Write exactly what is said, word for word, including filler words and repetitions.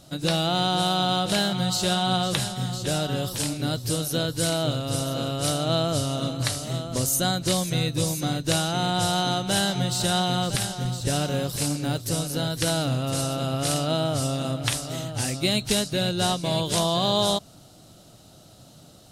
دم امشب در خونه تو زدم، با صد امید اومدم. امشب در خونه تو زدم، اگه که دلم آقا